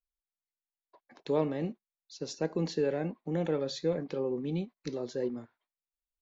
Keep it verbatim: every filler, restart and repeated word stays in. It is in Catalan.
Actualment, s'està considerant una relació entre el domini i l'Alzheimer.